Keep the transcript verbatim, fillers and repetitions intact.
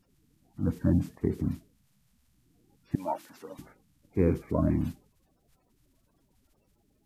and the pen's taken. She mops herself, hair flying.